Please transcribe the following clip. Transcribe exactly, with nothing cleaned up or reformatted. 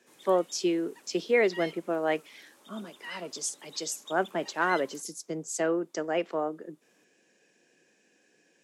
to to hear is when people are like, oh my God, I just I just love my job. I just it's been so delightful.